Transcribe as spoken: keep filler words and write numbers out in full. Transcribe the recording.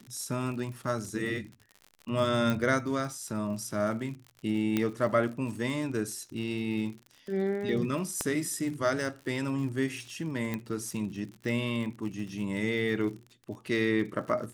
pensando em fazer uma graduação, sabe? E eu trabalho com vendas e eu Hum, não sei se vale a pena um investimento assim de tempo, de dinheiro, porque para